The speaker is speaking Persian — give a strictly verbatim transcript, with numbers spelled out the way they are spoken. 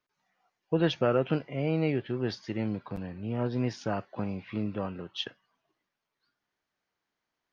خودش براتون عین یوتیوب استریم میکنه، نیازی نیست صبر کنین فیلم دانلود شه.